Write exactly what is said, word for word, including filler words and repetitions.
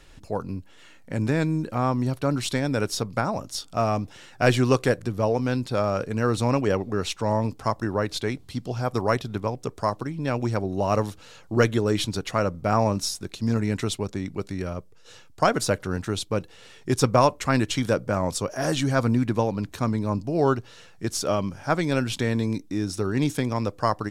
important. And then um, you have to understand that it's a balance. Um, as you look at development uh, in Arizona, we have, we're a strong property rights state. People have the right to develop the property. Now we have a lot of regulations that try to balance the community interest with the with the uh, private sector interest, but it's about trying to achieve that balance. So as you have a new development coming on board, it's um, having an understanding: is there anything on the property